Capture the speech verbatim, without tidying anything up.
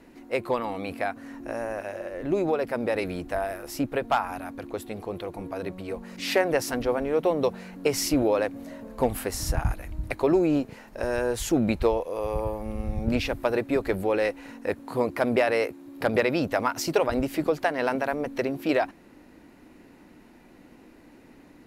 economica. Eh, lui vuole cambiare vita, si prepara per questo incontro con Padre Pio, scende a San Giovanni Rotondo e si vuole confessare. Ecco, lui eh, subito eh, dice a Padre Pio che vuole eh, cambiare, cambiare vita, ma si trova in difficoltà nell'andare a mettere in fila